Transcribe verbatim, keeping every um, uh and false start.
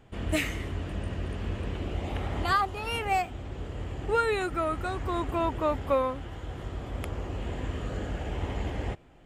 Nah, damn it. Where you go? Go, go, go, go, go.